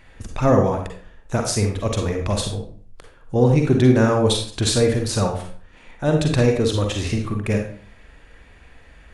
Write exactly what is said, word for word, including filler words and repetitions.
Parrawhite, that seemed utterly impossible. All he could do now was to save himself, and to take as much as he could get.